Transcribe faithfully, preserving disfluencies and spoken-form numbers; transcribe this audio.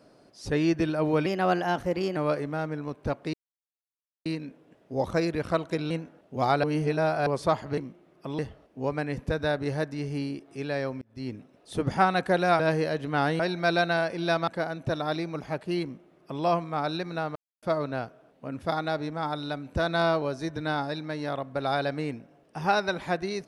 سيد الأولين والآخرين وإمام المتقين وخير خلق الله وعلى آله وصحبه الله ومن اهتدى بهديه إلى يوم الدين. سبحانك لا إله أجمعين علم لنا إلا ما أنت العليم الحكيم. اللهم علمنا ما ينفعنا وانفعنا بما علمتنا وزدنا علما يا رب العالمين. هذا الحديث